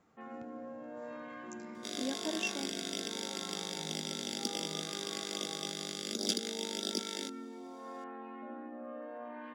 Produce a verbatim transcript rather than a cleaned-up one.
Я хорошо.